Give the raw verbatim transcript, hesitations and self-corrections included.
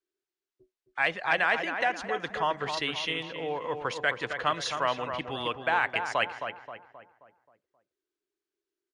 I, and I think that's where the conversation or, or perspective comes from when people look back. It's like,